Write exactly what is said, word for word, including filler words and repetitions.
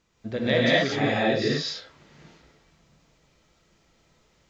The next we have is